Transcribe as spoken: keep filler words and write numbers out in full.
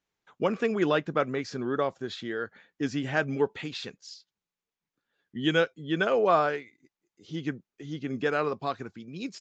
One thing we liked about Mason Rudolph this year is he had more patience. You know you know, uh, he can he can get out of the pocket if he needs